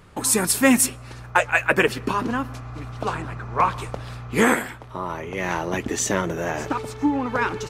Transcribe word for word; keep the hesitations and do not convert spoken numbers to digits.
Oh, sounds fancy. I, I, I bet if you pop enough, you'll be flying like a rocket. Yeah. Oh, yeah, I like the sound of that. Stop screwing around. Just